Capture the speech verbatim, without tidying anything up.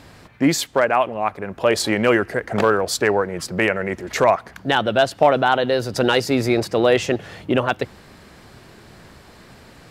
These spread out and lock it in place so you know your converter will stay where it needs to be underneath your truck. Now, the best part about it is it's a nice, easy installation. You don't have to